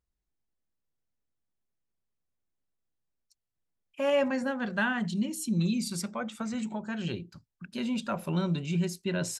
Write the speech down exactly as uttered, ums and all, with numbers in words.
É, mas na verdade, nesse início, você pode fazer de qualquer jeito, porque a gente está falando de respiração